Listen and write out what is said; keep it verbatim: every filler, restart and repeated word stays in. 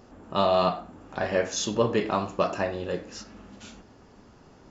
uh I have super big arms but tiny legs